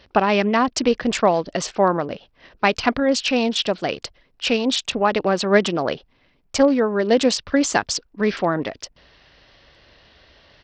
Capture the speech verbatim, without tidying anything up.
but I am not to be controlled as formerly. My temper is changed of late, changed to what it was originally, till your religious precepts reformed it.